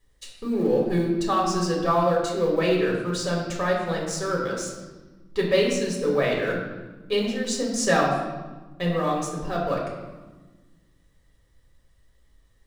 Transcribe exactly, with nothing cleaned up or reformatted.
fool who tosses a dollar to a waiter for some trifling service, debases the waiter, injures himself, and wrongs the public.